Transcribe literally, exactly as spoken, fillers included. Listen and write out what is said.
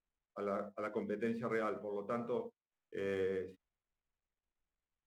a la, a la competencia real. Por lo tanto, eh,